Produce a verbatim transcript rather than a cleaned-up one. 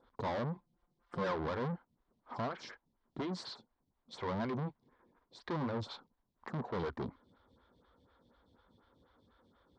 calm, fair weather, harsh, peace, serenity, stillness, tranquility.